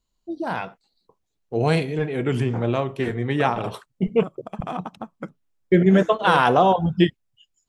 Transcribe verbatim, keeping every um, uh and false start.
ไม่อยากโอ้ยเล่นเอลเดอร์ริงมาแล้วเกมนี้ไม่อยากหรอกเกมนี้ไม่ต้องอ่านแล้วจริง